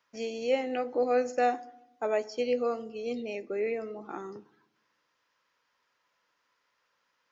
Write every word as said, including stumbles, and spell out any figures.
Bagiye no guhoza abakiriho, ngiyo intego y'uyu muhango.